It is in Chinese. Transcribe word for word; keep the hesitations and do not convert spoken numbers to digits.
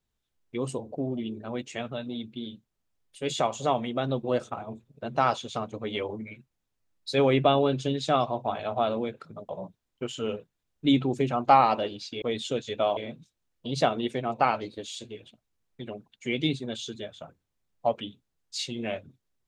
有所顾虑，你才会权衡利弊。所以小事上我们一般都不会含糊，但大事上就会犹豫。所以我一般问真相和谎言的话，都会可能就是力度非常大的一些，会涉及到影响力非常大的一些事件上，那种决定性的事件上，好比亲人